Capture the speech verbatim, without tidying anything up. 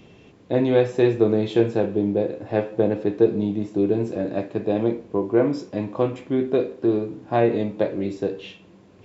N U S says donations have been have benefited needy students and academic programmes and contributed to high impact research